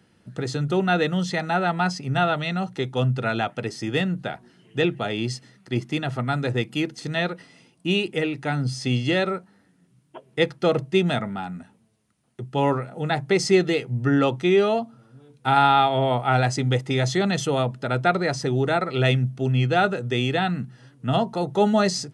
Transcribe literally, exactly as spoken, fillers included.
presentó una denuncia nada más y nada menos que contra la presidenta del país, Cristina Fernández de Kirchner, y el canciller Héctor Timerman, por una especie de bloqueo a, a las investigaciones o a tratar de asegurar la impunidad de Irán, ¿no? ¿Cómo es,